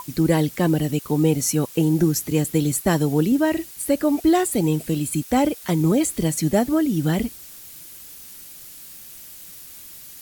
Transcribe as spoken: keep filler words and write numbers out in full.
Cultural Cámara de Comercio e Industrias del Estado Bolívar se complacen en felicitar a nuestra ciudad Bolívar